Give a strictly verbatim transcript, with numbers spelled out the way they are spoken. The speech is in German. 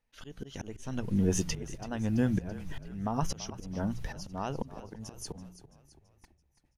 Friedrich-Alexander-Universität Erlangen-Nürnberg den Masterstudiengang Personal und Organisation.